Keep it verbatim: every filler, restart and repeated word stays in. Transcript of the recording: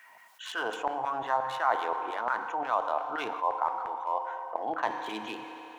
是松花江下游沿岸重要的内河港口和农垦基地。